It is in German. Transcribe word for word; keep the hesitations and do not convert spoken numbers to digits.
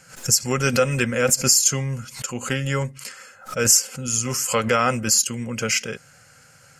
Es wurde dann dem Erzbistum Trujillo als Suffraganbistum unterstellt.